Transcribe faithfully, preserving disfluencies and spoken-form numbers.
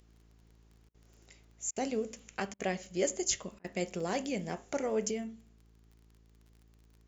салют отправь весточку опять лаги на проде